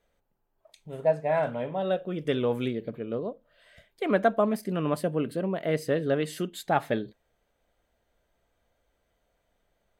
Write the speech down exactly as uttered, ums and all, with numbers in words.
Δεν βγάζει κανένα νόημα, αλλά ακούγεται lovely για κάποιο λόγο. Και μετά πάμε στην ονομασία που όλοι ξέρουμε, ες ες, δηλαδή Soot Staffel.